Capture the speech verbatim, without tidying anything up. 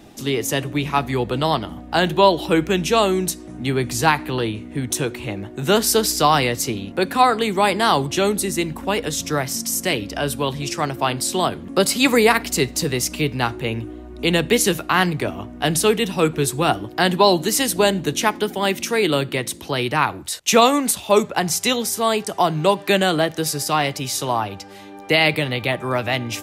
Leah said, "We have your banana." And well, Hope and Jones knew exactly who took him. The Society. But currently right now, Jones is in quite a stressed state as well. He's trying to find Sloane. But he reacted to this kidnapping in a bit of anger, and so did Hope as well. And well, this is when the Chapter five trailer gets played out. Jones, Hope, and Steel Sight are not gonna let the Society slide. They're gonna get revenge